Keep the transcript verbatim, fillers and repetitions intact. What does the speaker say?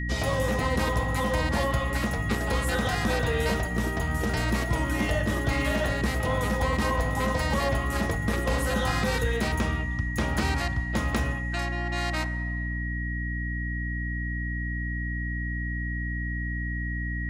Oh, oh, oh, oh, oh, faut se rappeler. Oublier d'oublier. Oh, oh, oh, oh, oh, faut se rappeler.